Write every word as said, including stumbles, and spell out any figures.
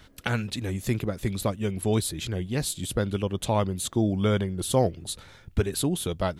And, you know, you think about things like Young Voices, you know, yes, you spend a lot of time in school learning the songs, but it's also about